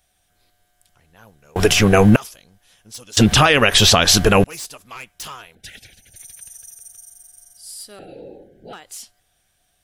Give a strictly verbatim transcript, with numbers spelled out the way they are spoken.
I now know that you know nothing, and so this entire exercise has been a waste of my time. So, what?